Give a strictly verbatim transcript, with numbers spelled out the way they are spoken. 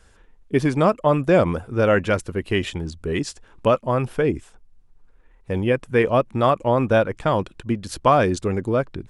It is not on them that our justification is based, but on faith. And yet they ought not on that account to be despised or neglected.